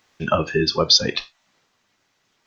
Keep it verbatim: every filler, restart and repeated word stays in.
of his website.